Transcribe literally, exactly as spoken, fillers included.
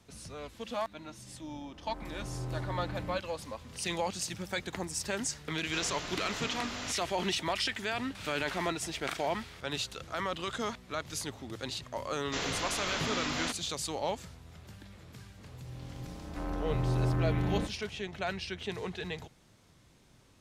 Das äh, Futter, wenn das zu trocken ist, da kann man keinen Ball draus machen. Deswegen braucht es die perfekte Konsistenz, damit wir das auch gut anfüttern. Es darf auch nicht matschig werden, weil dann kann man es nicht mehr formen. Wenn ich einmal drücke, bleibt es eine Kugel. Wenn ich äh, ins Wasser werfe, dann löst sich das so auf. Und es bleiben große Stückchen, kleine Stückchen und in den